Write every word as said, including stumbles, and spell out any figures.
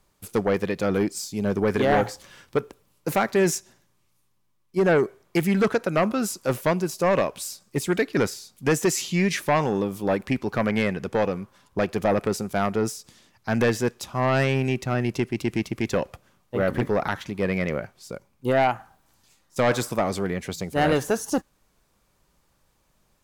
the way that it dilutes, you know, the way that yeah. it works. But the fact is, you know, if you look at the numbers of funded startups, it's ridiculous. There's this huge funnel of like people coming in at the bottom, like developers and founders, and there's a tiny, tiny tippy, tippy, tippy top where Thank people you. are actually getting anywhere. So yeah. So I just thought that was a really interesting thing. That is. That's a